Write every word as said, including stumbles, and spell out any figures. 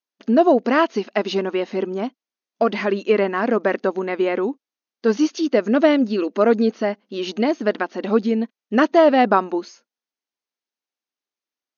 Novou práci v Evženově firmě? Odhalí Irena Robertovu nevěru? To zjistíte v novém dílu Porodnice již dnes ve dvacet hodin na T V Bambus.